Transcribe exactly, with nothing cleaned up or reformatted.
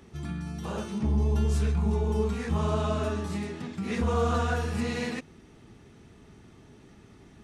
Под музыку Вивальди, Вивальди.